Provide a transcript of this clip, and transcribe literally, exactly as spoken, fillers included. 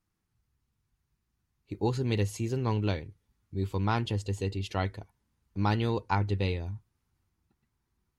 He also made a season-long loan move for Manchester City striker Emmanuel Adebayor.